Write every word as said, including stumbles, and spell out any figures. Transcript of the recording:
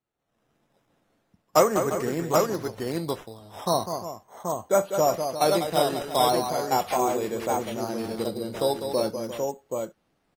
I don't even have a game. I don't have a game before. Huh? Huh? Huh? That's tough. I think Kyrie five absolutely is after nine is a bit of an insult, but but.